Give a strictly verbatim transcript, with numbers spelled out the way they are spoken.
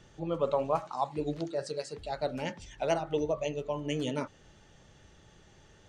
मैं बताऊंगा आप लोगों को कैसे कैसे क्या करना है। अगर आप लोगों का बैंक अकाउंट नहीं है ना